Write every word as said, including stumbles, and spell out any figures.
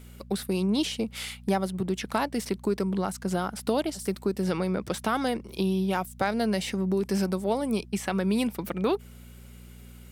у своїй ніші. Я вас буду чекати. Слідкуйте, будь ласка, за сторіс, слідкуйте за моїми постами. І я впевнена, що ви будете задоволені. І саме мій інфопродукт